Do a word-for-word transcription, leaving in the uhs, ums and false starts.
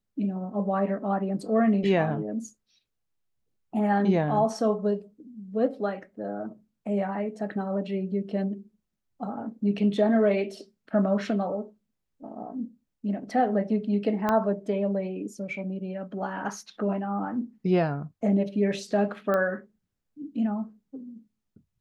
you know, a wider audience or a niche yeah. audience. And yeah. also with with like the A I technology, you can uh, you can generate promotional, um, you know, te- like you you can have a daily social media blast going on. Yeah. And if you're stuck for, you know,